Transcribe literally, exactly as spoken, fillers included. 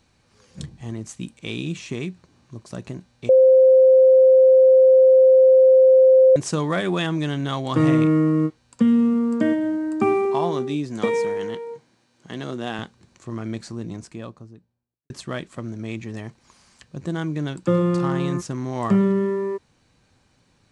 And it's the A shape. Looks like an A. And so right away I'm going to know, well, hey, all of these notes are in it. I know that for my Mixolydian scale because it, it's right from the major there. But then I'm going to tie in some more